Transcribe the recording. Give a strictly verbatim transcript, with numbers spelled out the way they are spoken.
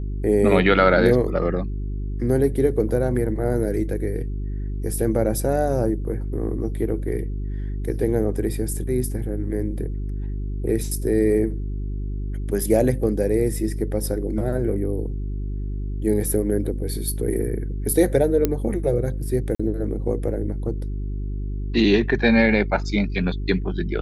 No, Eh, yo le agradezco, no, la verdad. no le quiero contar a mi hermana ahorita que, que está embarazada y pues no, no quiero que, que tenga noticias tristes realmente. Este, pues ya les contaré si es que pasa algo malo. Yo, yo en este momento pues estoy, eh, estoy esperando lo mejor, la verdad es que estoy esperando lo mejor para mi mascota. Sí, hay que tener eh, paciencia en los tiempos de Dios.